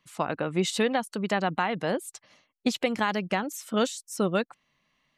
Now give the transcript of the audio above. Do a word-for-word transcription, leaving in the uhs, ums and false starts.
Folge. Wie schön, dass du wieder dabei bist. Ich bin gerade ganz frisch zurück